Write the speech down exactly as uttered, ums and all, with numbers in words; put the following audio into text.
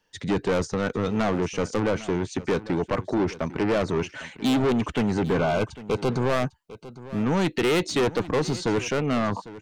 где ты останавливаешься, оставляешь велосипед, ты его паркуешь, там привязываешь, и его никто не забирает. Это два. Ну и третье, это просто совершенно